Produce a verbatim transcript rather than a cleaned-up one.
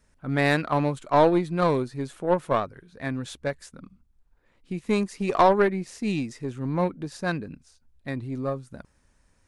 A man almost always knows his forefathers and respects them. He thinks he already sees his remote descendants, and he loves them.